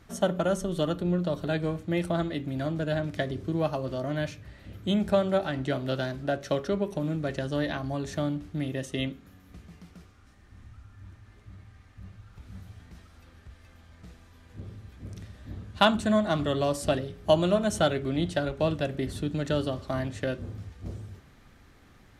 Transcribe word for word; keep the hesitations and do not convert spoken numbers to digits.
سرپرست وزارت امور داخله گفت می‌خواهم اطمینان بدهم کلیپور و هوادارانش این کار را انجام دادند. در چارچوب قانون به جزای اعمالشان می‌رسیم. همچنان امرالله صالح: عاملان سرنگونی چرخبال در بهسود مجازات خواهند شد.